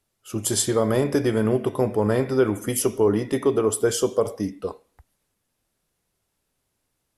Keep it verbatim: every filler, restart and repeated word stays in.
Successivamente è divenuto componente dell'ufficio politico dello stesso partito.